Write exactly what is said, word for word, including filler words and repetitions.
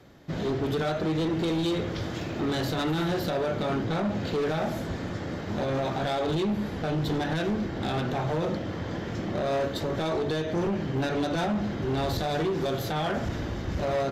तो गुजरात रीजन के लिए महसाना है, साबरकांठा, खेड़ा, अरावली, पंचमहल, दाहोद, छोटा उदयपुर, नर्मदा, नवसारी, वलसाड़,